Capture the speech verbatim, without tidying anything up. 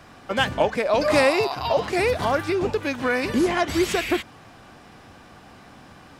And that, okay, okay, no! okay, R G with the big brain. He had reset.